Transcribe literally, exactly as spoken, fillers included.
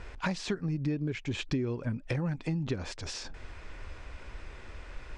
I certainly did Mister Steele an errant injustice.